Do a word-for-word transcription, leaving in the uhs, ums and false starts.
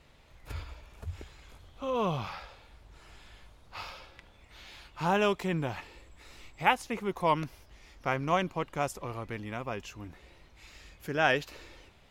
Oh. Hallo Kinder, herzlich willkommen beim neuen Podcast eurer Berliner Waldschulen. Vielleicht